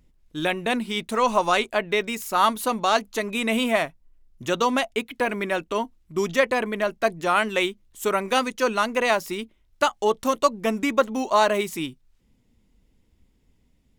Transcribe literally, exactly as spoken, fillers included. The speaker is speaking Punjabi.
ਲੰਡਨ ਹੀਥਰੋ ਹਵਾਈ ਅੱਡੇ ਦੀ ਸਾਂਭ ਸੰਭਾਲ ਚੰਗੀ ਨਹੀਂ ਹੈ। ਜਦੋਂ ਮੈਂ ਇੱਕ ਟਰਮੀਨਲ ਤੋਂ ਦੂਜੇ ਟਰਮੀਨਲ ਤੱਕ ਜਾਣ ਲਈ ਸੁਰੰਗਾਂ ਵਿੱਚੋਂ ਲੰਘ ਰਿਹਾ ਸੀ ਤਾਂ ਉੱਥੋਂ ਤੋਂ ਗੰਦੀ ਬਦਬੂ ਆ ਰਹੀ ਸੀ।